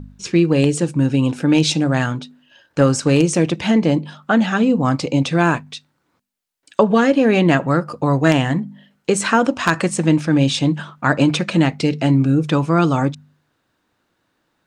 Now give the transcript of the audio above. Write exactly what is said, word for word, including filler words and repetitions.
three ways of moving information around. Those ways are dependent on how you want to interact. A wide area network, or W A N, is how the packets of information are interconnected and moved over a large